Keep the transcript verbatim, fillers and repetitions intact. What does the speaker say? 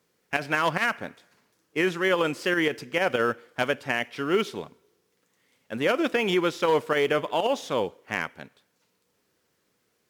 has now happened. Israel and Syria together have attacked Jerusalem. And the other thing he was so afraid of also happened.